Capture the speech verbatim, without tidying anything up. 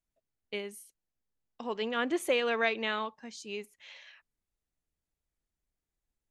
is holding on to Sayla right now because she's